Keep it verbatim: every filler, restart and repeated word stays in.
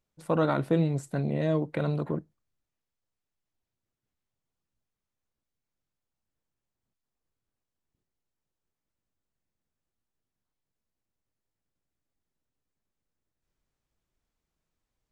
اتفرج على الفيلم ومستنياه والكلام ده كله.